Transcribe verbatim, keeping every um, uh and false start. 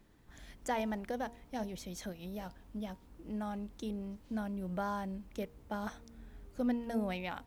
ใจมันก็แบบอยากอยู่เฉยๆอยากอยากนอนกินนอนอยู่บ้านเก็ตปะคือมันเหนื่อยอ่ะ